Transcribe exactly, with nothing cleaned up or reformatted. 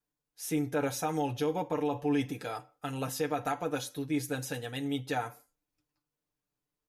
S'interessà molt jove per la política, en la seva etapa d'estudis d'ensenyament mitjà.